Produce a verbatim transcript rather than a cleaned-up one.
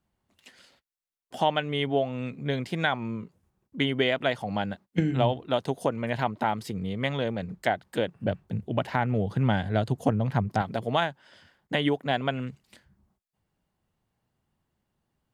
พอมันมีวงนึงที่นำมีเวฟอะไรของมันอ่ะแล้วแล้วทุกคนมันจะทำตามสิ่งนี้แม่งเลยเหมือนกัดเกิดแบบเป็นอุปทานหมู่ขึ้นมาแล้วทุกคนต้องทำตามแต่ผมว่าในยุคนั้นมัน